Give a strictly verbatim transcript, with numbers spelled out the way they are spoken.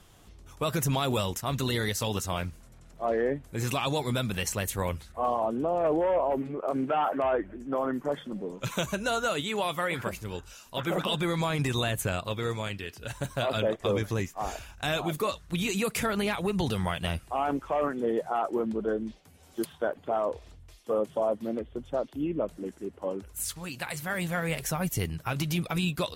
Welcome to my world. I'm delirious all the time. Are you? This is like I won't remember this later on. Oh no! What? I'm I'm that like non-impressionable. no, no, you are very impressionable. I'll be I'll be reminded later. I'll be reminded. Okay, I'll, cool. I'll be pleased. Right. Uh, right. We've got you, you're currently at Wimbledon right now. I'm currently at Wimbledon. Just stepped out for five minutes to chat to you, lovely people. Sweet, that is very very exciting. Uh, did you have you got